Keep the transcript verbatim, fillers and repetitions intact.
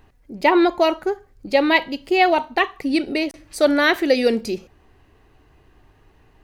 jamma korka jamaɗɗi kewat dakka yimɓe so naafila yonti